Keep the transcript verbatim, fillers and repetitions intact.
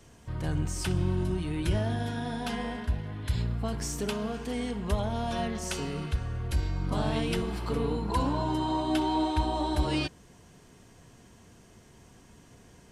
Танцюю я фокстроты, вальси, пою в кругу.